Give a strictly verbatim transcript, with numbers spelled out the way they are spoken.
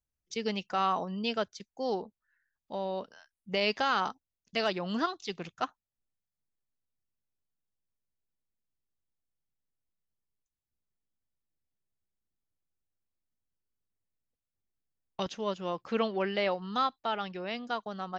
찍으니까 언니가 찍고, 어, 내가, 내가 영상 찍을까? 아, 좋아, 좋아. 그럼 원래 엄마 아빠랑 여행 가거나 막